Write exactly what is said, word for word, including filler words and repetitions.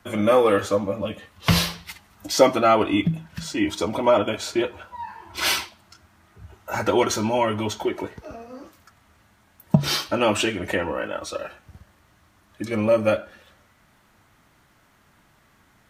vanilla or something, like something I would eat. See if something come out of this. Yep. I had to order some more. It goes quickly. I know I'm shaking the camera right now. Sorry. He's gonna love that.